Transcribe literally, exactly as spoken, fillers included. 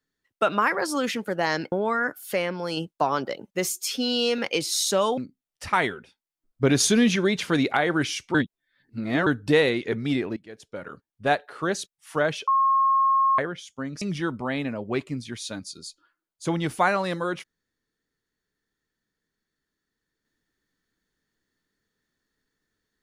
But my resolution for them, more family bonding. This team is so tired. But as soon as you reach for the Irish Spring, your day immediately gets better. That crisp, fresh Irish Spring stings your brain and awakens your senses. So when you finally emerge,